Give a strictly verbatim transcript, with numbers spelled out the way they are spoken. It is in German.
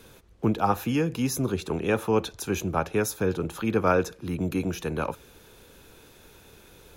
Und A vier Gießen Richtung Erfurt, zwischen Bad Hersfeld und Friedewald liegen Gegenstände auf.